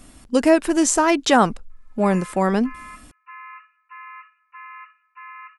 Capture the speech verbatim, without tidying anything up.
"Look out for the side jump," warned the foreman.